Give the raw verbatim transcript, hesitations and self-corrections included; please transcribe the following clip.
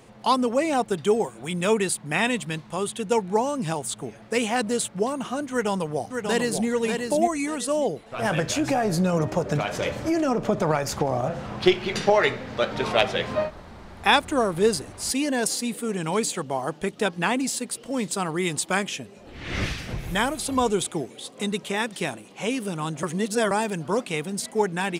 On the way out the door, we noticed management posted the wrong health score. They had this one hundred on the wall that is nearly four years old. Yeah, but you guys know to put the you know to put the right score on. Keep keep reporting, but just drive safe. After our visit, C and S Seafood and Oyster Bar picked up ninety-six points on a reinspection. Now to some other scores. In DeKalb County, Haven on Drive in Brookhaven scored ninety.